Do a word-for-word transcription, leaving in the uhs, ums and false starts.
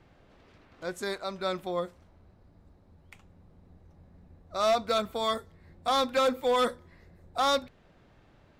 That's it. I'm done for. I'm done for. I'm done for. I'm